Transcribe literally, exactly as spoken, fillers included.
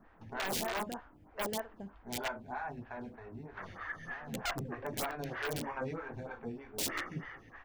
Galarda. Galarda. Ah, ya sabe el apellido. Está claro en el código con la libra, ya sabe el apellido.